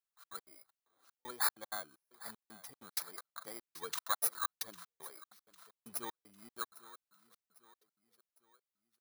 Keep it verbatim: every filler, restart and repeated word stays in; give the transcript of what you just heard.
free, fully scan, and continuously updated with fresh content daily. Enjoy user